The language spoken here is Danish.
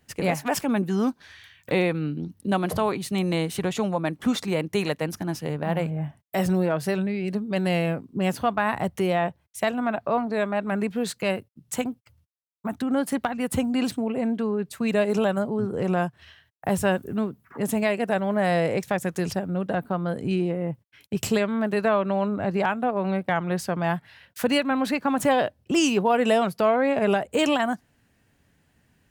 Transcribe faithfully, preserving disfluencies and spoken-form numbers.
Skal, ja. hvad, hvad skal man vide, øhm, når man står i sådan en uh, situation, hvor man pludselig er en del af danskernes uh, hverdag? Ja, ja. Altså, nu er jeg jo selv ny i det, men, øh, men jeg tror bare, at det er, særligt når man er ung, det der med, at man lige pludselig skal tænke, man, du er nødt til bare lige at tænke en lille smule, inden du tweeter et eller andet ud, eller, altså, nu, jeg tænker ikke, at der er nogen af X-Factor-deltagerne nu, der er kommet i, øh, i klemme, men det er der jo nogle af de andre unge gamle, som er, fordi at man måske kommer til at lige hurtigt lave en story, eller et eller andet,